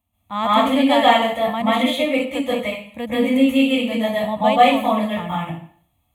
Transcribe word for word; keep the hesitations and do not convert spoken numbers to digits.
ആധുനിക കാലത്ത് മനുഷ്യ വ്യക്തിത്വത്തെ പ്രതിനിധീകരിക്കുന്നത് മൊബൈൽ ഫോണുകൾ ആണ്.